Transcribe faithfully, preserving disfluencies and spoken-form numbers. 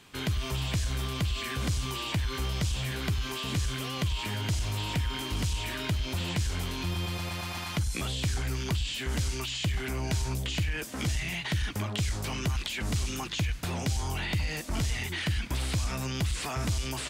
My father, my